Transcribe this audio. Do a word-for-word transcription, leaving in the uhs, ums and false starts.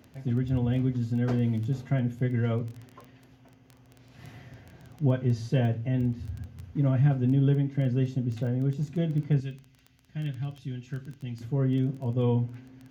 the original languages and everything, and just trying to figure out what is said. And, you know, I have the New Living Translation beside me, which is good because it kind of helps you interpret things for you, although